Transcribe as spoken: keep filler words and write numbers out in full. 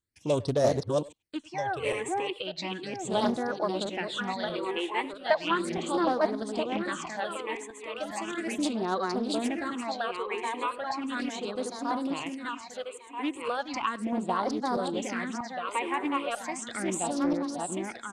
Flow today. If you're a real estate agent, lender, or professional in New Haven that wants to help out real estate investors, consider reaching out to learn about collaboration opportunities with this podcast. We'd love to add more value to our listeners by having you assist our investors